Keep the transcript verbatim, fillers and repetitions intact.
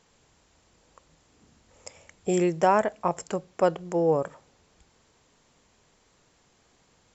ильдар автоподбор